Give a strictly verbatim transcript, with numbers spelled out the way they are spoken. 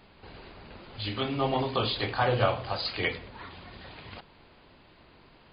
自分のものとして彼らを助け